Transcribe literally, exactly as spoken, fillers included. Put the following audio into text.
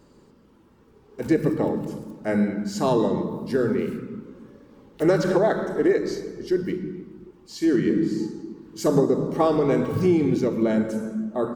a difficult and solemn journey. And that's correct, it is, it should be serious. Some of the prominent themes of Lent are